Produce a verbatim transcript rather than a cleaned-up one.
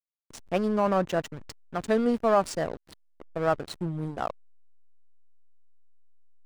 hanging on our judgment, not only for ourselves, but for others whom we love.